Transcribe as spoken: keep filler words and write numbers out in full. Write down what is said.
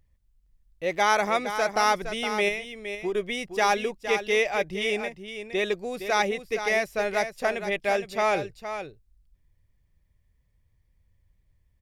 एगारहम शताब्दीमे पूर्वी चालुक्य के अधीन तेलुगु साहित्यकेँ संरक्षण भेटल छल।